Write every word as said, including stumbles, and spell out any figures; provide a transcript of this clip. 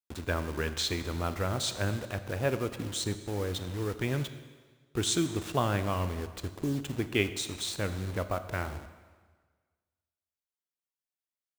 down the Red Sea to Madras, and at the head of a few sepoys and Europeans, pursued the flying army of Tipu to the gates of Seringapatam.